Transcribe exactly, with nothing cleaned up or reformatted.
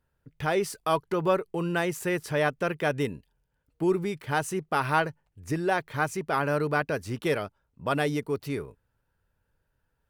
अट्ठाइस अक्टोबर उन्नाइस सय छयात्तरका दिन पूर्वी खासी पाहाड जिल्ला खासी पाहाडहरूबाट झिकेर बनाइएको थियो।